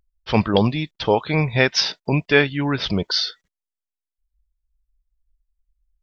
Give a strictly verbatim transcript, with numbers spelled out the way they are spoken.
von Blondie, Talking Heads und der Eurythmics.